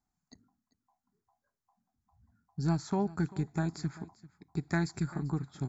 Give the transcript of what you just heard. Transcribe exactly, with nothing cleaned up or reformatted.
засолка китайских огурцов